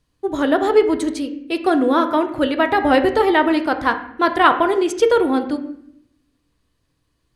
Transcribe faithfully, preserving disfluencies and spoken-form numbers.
ମୁଁ ଭଲ ଭାବେ ବୁଝୁଛି ଏକ ନୂଆ ଆକାଉଣ୍ଟ ଖୋଲିବାଟା ଭୟଭୀତ ହେଲା ଭଳି କଥା, ମାତ୍ର ଆପଣ ନିଶ୍ଚିତ ରୁହନ୍ତୁ।